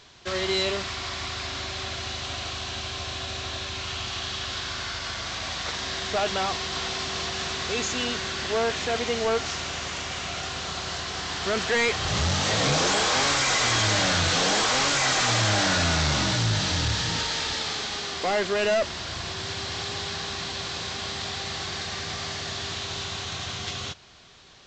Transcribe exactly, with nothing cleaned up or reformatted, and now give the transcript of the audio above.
Radiator. Side mount. A C works, everything works. Runs great. Fires right up.